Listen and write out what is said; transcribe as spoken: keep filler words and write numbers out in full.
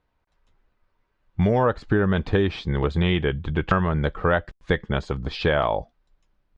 More experimentation was needed to determine the correct thickness of the shell.